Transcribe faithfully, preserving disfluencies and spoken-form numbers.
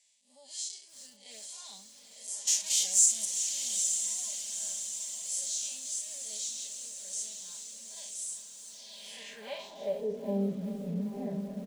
Relationship